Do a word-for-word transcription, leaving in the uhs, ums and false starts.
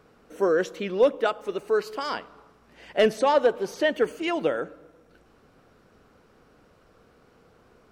First, he looked up for the first time and saw that the center fielder